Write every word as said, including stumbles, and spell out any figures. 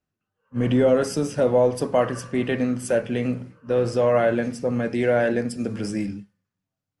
Madeirists have also participated in settling the Azore Islands, the Madeira Islands and Brazil.